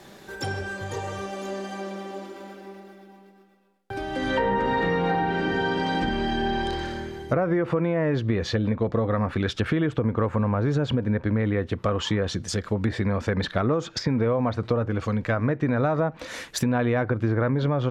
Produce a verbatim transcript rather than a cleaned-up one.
Ραδιοφωνία ες μπι ες, ελληνικό πρόγραμμα φίλες και φίλοι, στο μικρόφωνο μαζί σας με την επιμέλεια και παρουσίαση της εκπομπής είναι ο Θέμης Καλός. Συνδεόμαστε τώρα τηλεφωνικά με την Ελλάδα. Στην άλλη άκρη της γραμμής μας